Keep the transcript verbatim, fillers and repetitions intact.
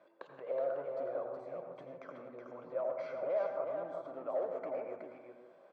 Während der Osiris-Kriege wurde der Ort schwer verwüstet und aufgegeben.